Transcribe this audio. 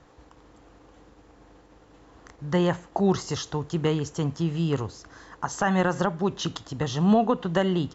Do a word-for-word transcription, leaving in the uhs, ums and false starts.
да я в курсе что у тебя есть антивирус а сами разработчики тебя же могут удалить